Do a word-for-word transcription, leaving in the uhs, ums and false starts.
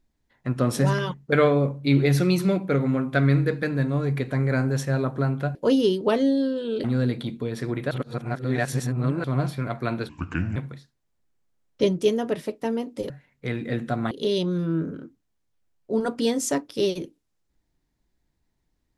Entonces, Wow. pero y eso mismo, pero como también depende, ¿no? De qué tan grande sea la planta, Oye, igual del equipo de seguridad, o sea, lo dirás, es en una zona, si una planta es pequeña, pues te entiendo perfectamente. el, el tamaño. Em, Uno piensa que